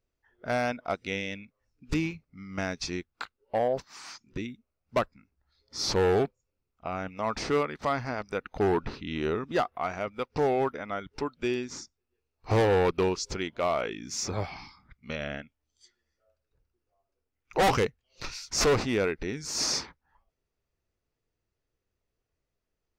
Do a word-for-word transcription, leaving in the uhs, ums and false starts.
and again the magic of the button. So I'm not sure if I have that code here. Yeah, I have the code, and I'll put this. Oh, those three guys. Oh, man. Okay, so here it is.